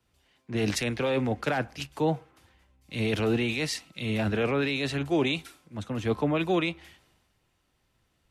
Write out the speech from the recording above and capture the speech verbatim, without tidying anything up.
del Centro Democrático, eh, Rodríguez, eh, Andrés Rodríguez el Guri, más conocido como el Guri,